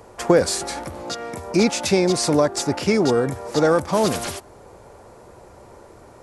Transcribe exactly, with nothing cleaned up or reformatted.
Twist. Each team selects the keyword for their opponent.